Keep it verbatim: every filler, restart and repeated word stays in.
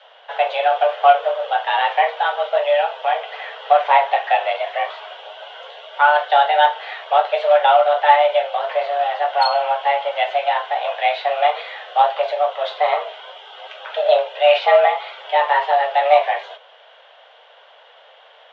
अगर जीरो पर फोर को बताना है फ्रेंड्स तो आप उसको जीरो पॉइंट फोर फाइव तक कर दीजिए फ्रेंड्स। और चौथी बात, बहुत किसी को डाउट होता है कि बहुत किसी को ऐसा प्रॉब्लम होता है कि जैसे कि आपका इम्प्रेशन में बहुत किसी को पूछते हैं कि इम्प्रेशन में क्या पैसा लगता है। नहीं फ्रेंड्स,